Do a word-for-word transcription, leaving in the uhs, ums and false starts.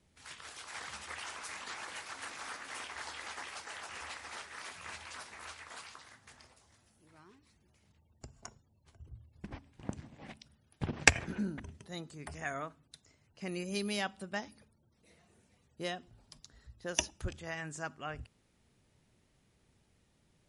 Thank you, Carol. Can you hear me up the back? Yeah. Just put your hands up like